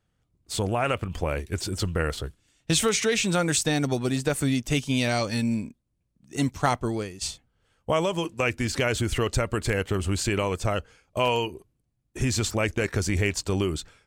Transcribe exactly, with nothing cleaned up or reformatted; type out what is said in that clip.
So line up and play. It's it's embarrassing. His frustration's understandable, but he's definitely taking it out in improper ways. Well, I love like these guys who throw temper tantrums. We see it all the time. Oh, he's just like that because he hates to lose.